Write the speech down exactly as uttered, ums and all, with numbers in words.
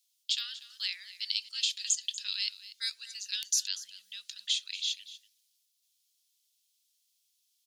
John Clare, an English peasant poet, wrote with his own spelling and no punctuation.